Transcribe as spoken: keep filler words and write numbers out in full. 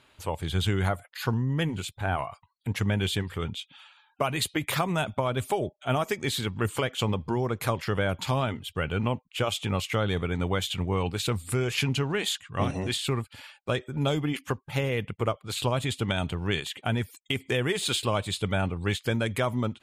officers who have tremendous power and tremendous influence. But it's become that by default. And I think this is a, reflects on the broader culture of our times, Brendan, not just in Australia, but in the Western world, this aversion to risk, right? Mm-hmm. This sort of, like, nobody's prepared to put up the slightest amount of risk. And if, if there is the slightest amount of risk, then the government